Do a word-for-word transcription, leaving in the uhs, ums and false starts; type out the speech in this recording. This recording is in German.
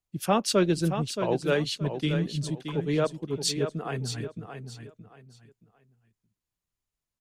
Die Fahrzeuge sind nicht baugleich mit den in Südkorea produzierten Einheiten.